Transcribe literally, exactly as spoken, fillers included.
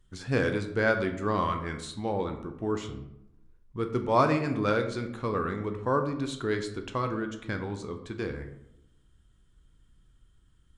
His head is badly drawn and small in proportion, but the body and legs and coloring would hardly disgrace the Totteridge kennels of today.